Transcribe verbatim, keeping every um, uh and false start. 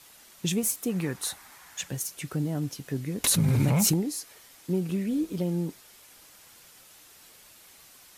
Je vais citer Goethe. Je sais pas si tu connais un petit peu Goethe, mmh. Maximus, mais lui, il a une